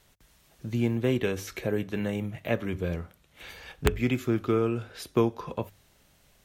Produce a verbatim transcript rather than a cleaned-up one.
The invaders carried the name everywhere. The beautiful girl spoke of